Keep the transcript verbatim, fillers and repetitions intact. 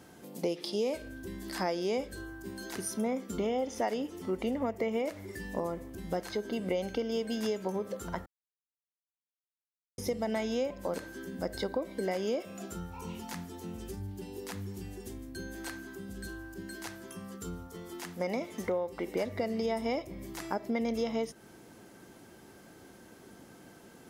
देखिए, खाइए, इसमें ढेर सारी प्रोटीन होते हैं और बच्चों की ब्रेन के लिए भी ये बहुत अच्छे से बनाइए और बच्चों को खिलाइए। मैंने डो प्रिपेयर कर लिया है। अब मैंने लिया है